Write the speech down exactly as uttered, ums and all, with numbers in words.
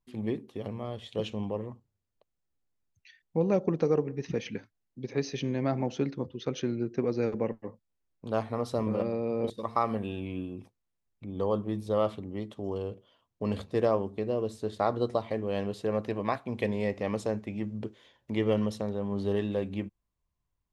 في البيت يعني ما اشتراش من بره. والله كل تجارب البيت فاشلة. بتحسش ان مهما وصلت ما بتوصلش اللي تبقى زي بره. لا احنا مثلا ب- ف بصراحة اعمل اللي هو البيتزا بقى في البيت و... ونخترع وكده، بس ساعات بتطلع حلوة يعني، بس لما تبقى معاك إمكانيات يعني مثلا تجيب جبن مثلا زي موزاريلا، تجيب